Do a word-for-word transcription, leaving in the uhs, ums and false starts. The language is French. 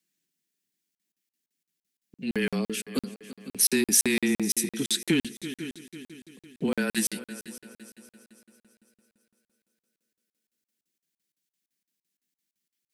Mais euh, je sais pas, c'est c'est c'est tout ce que ouais, allez-y.